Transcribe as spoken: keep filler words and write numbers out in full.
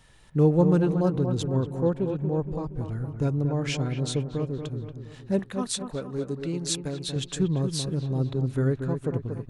No woman in London is more courted and more popular than the Marchioness of Brotherton, and consequently the Dean spends his two months in London very comfortably.